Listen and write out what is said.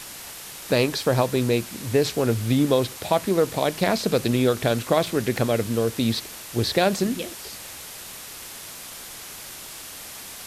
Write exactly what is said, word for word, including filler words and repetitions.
Thanks for helping make this one of the most popular podcasts about the New York Times crossword to come out of Northeast Wisconsin. Yes.